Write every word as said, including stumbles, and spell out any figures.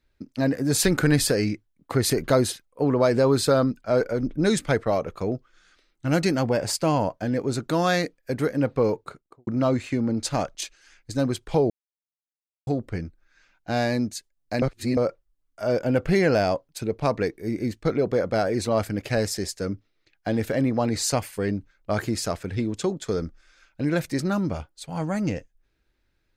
and the synchronicity, Chris, it goes all the way. There was um, a, a newspaper article, and I didn't know where to start. And it was a guy had written a book called No Human Touch. His name was Paul Halpin, and and he put uh, an appeal out to the public. He's put a little bit about his life in the care system, and if anyone is suffering like he suffered, he will talk to them. And he left his number, so I rang it.